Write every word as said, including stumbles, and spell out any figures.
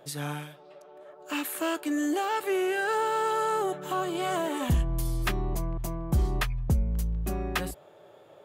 I, I fucking love you, oh yeah.